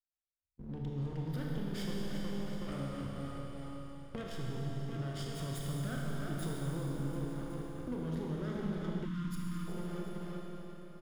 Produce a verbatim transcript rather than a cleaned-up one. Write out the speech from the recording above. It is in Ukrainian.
Бо було так, тому що першого нашого цього стандарту і цього загону, ну, можливо, навіть не комбінації.